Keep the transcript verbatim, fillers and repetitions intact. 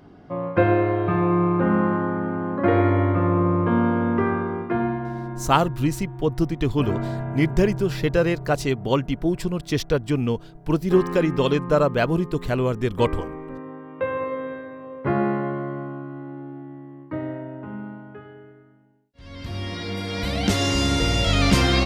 Serve receive পদ্ধতিটি হল, নির্ধারিত সেটারের কাছে বলটি পৌঁছনোর চেষ্টার জন্য প্রতিরোধকারী দলের দ্বারা ব্যবহৃত খেলোয়াড়দের গঠন।